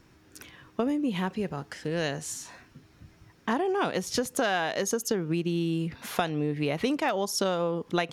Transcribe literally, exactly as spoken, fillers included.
What made me happy about Clueless? I don't know. It's just a it's just a really fun movie. I think I also like